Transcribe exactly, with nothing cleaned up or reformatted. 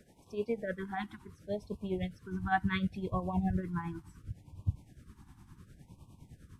stated that the height of its first appearance was about ninety or one hundred miles.